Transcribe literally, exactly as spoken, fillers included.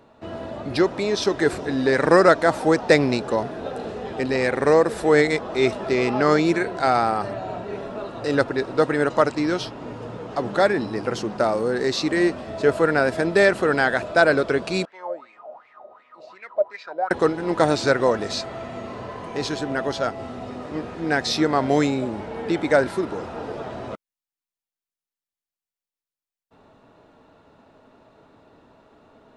Yo pienso que el error acá fue técnico. El error fue este, no ir a, en los dos primeros partidos a buscar el, el resultado. Es decir, se fueron a defender, fueron a gastar al otro equipo. Y si no pateas al arco, nunca vas a hacer goles. Eso es una cosa, un axioma muy típica del fútbol.